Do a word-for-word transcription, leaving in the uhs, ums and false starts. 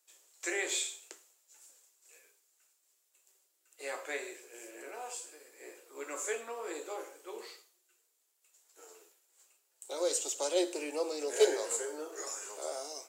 três é a pé o inofenno e dos ah ouais, c'est pas pareil per il nome inofenno.